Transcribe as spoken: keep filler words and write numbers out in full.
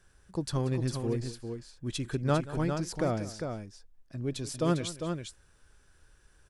tone in his voice, which he could not quite disguise, and which astonished